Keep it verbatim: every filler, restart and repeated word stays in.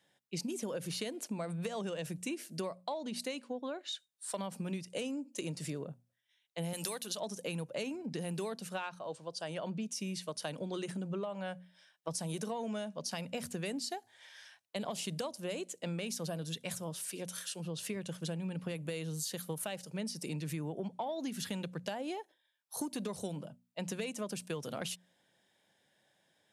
is niet heel efficiënt, maar wel heel effectief, door al die stakeholders vanaf minuut één te interviewen. En hen door te, dus altijd één op één, hen door te vragen over wat zijn je ambities, wat zijn onderliggende belangen, wat zijn je dromen, wat zijn echte wensen. En als je dat weet, en meestal zijn het dus echt wel eens veertig, soms wel eens veertig, we zijn nu met een project bezig, dat zegt wel vijftig mensen te interviewen, om al die verschillende partijen goed te doorgronden en te weten wat er speelt. En als je